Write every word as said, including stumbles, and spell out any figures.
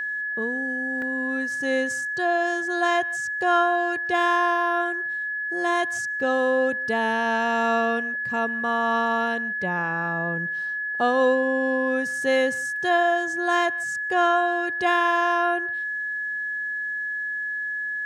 Oh, sisters, let's go down, let's go down, come on down. Oh, sisters, let's go down.